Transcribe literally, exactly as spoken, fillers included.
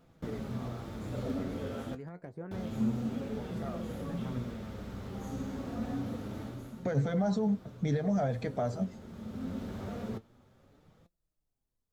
¿Feliz vacaciones? Pues fue más un, miremos a ver qué pasa.